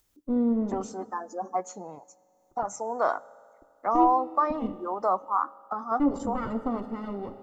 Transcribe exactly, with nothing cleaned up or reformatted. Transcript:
嗯，就是感觉还挺放松的。然后关于旅游的话，啊哈，你说。正常放开我。